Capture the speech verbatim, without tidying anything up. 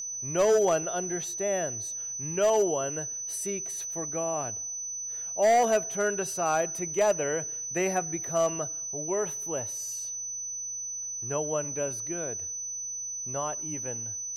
No one understands. No one seeks for God. All have turned aside. Together they have become worthless. No one does good, not even